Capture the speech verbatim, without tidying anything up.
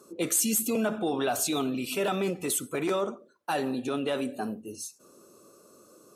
existe una población ligeramente superior al millón de habitantes.